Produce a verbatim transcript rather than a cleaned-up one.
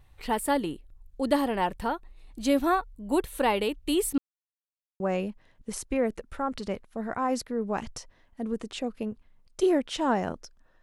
अठरा साली, उदाहरणार्थ, जेव्हा गुड फ्रायडे तीस way, the spirit that prompted it, for her eyes grew wet, and with a choking, "Dear child,"